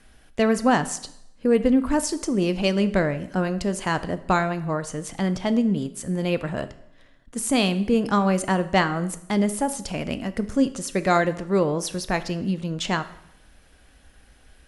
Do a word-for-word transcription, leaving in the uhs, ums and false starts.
There was West, who had been requested to leave Haileybury owing to his habit of borrowing horses and attending meets in the neighbourhood, the same being always out of bounds and necessitating a complete disregard of the rules respecting evening chap.